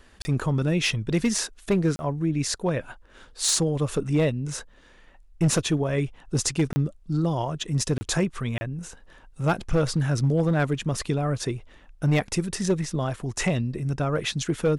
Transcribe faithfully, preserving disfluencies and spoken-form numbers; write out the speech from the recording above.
in combination. But if his fingers are really square, sawed off at the ends in such a way as to give them large instead of tapering ends, that person has more than average muscularity, and the activities of his life will tend in the directions referred